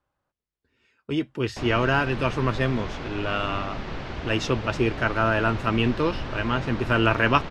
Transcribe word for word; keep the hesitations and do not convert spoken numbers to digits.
Oye, pues si ahora de todas formas vemos la, la eShop va a seguir cargada de lanzamientos, además empiezan las rebajas.